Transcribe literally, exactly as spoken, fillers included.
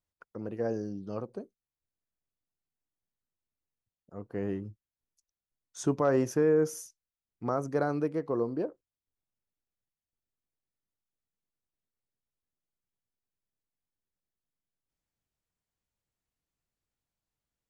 América del Norte. Ok. ¿Su país es más grande que Colombia?